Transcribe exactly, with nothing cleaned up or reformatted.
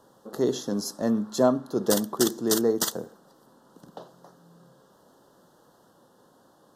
occasions and jump to them quickly later.